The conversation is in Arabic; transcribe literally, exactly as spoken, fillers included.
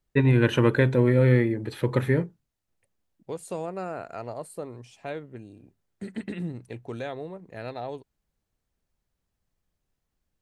تاني غير شبكات او اي اي بتفكر فيها؟ بص، هو انا انا اصلا مش حابب ال... الكليه عموما، يعني انا عاوز